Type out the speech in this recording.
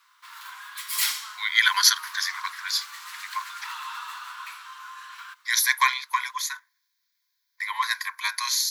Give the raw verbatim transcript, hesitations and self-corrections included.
Uy, y la mazorca casi me faltó eso. Muy importante. ¿Y a usted cuál, cuál le gusta? Digamos, entre platos